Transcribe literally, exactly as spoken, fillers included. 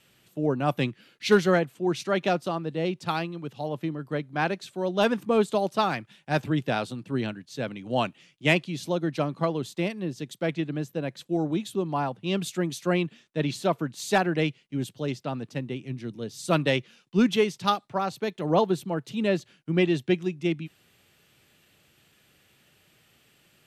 four nothing. Scherzer had four strikeouts on the day, tying him with Hall of Famer Greg Maddux for eleventh most all-time at three thousand three hundred seventy-one. Yankee slugger Giancarlo Stanton is expected to miss the next four weeks with a mild hamstring strain that he suffered Saturday. He was placed on the ten-day injured list Sunday. Blue Jays top prospect Orelvis Martinez, who made his big league debut